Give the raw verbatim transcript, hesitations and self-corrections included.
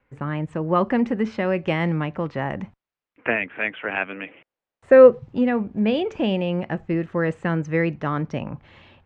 design. So welcome to the show again, Michael Judd. Thanks. Thanks for having me. So, you know, maintaining a food forest sounds very daunting.